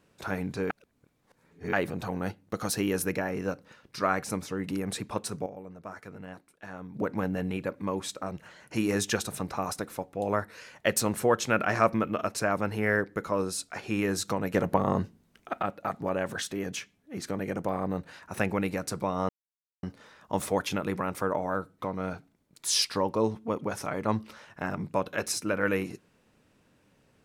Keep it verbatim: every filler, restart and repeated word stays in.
down to Ivan Toney, because he is the guy that drags them through games. He puts the ball in the back of the net um, when they need it most, and he is just a fantastic footballer. It's unfortunate I have him at seven here because he is going to get a ban at, at whatever stage. He's going to get a ban, and I think when he gets a ban, unfortunately Brentford are going to struggle with, without him. Um, but it's literally